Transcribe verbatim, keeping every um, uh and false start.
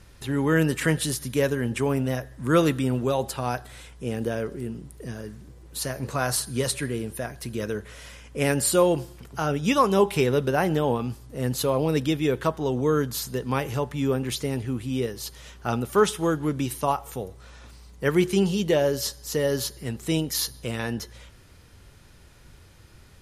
Through we're in the trenches together, enjoying that, really being well taught, and uh, in, uh, sat in class yesterday, in fact, together. And so uh, you don't know Caleb, but I know him, and so I want to give you a couple of words that might help you understand who he is. Um, the first word would be thoughtful. Everything he does, says, and thinks, and